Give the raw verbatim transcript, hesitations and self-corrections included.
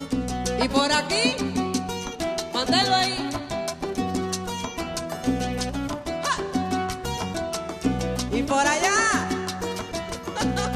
Y por aquí, mándelo ahí. ¡Ja! Y por allá.